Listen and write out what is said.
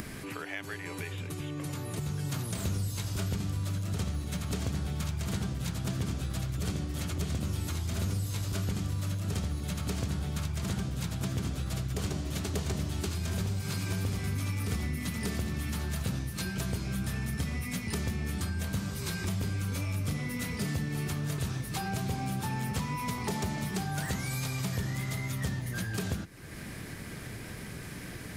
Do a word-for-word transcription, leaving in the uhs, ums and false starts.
for Ham Radio Basics.